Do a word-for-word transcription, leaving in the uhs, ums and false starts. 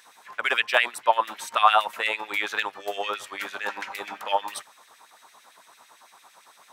a bit of a James Bond style thing. We use it in wars, we use it in, in bombs.